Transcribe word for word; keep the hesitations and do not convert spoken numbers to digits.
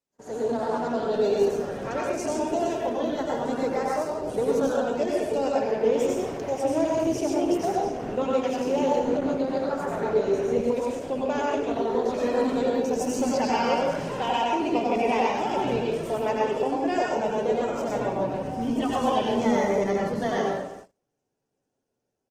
Se seguirá trabajando con el B B S. A veces son todas comunas, como en este caso, de uso de los B todas las B B S, o si no hay edificios mixtos, donde la sociedad de turno de una casa para B B S. Después comparten con los otros organismos así son llamados para público general, ¿no? Con la de compra o la de la persona común. Ministro, como la línea de la consulta de la